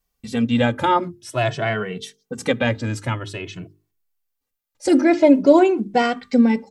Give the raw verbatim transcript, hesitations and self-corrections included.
M D dot com slash I R H. Let's get back to this conversation. So Griffin, going back to my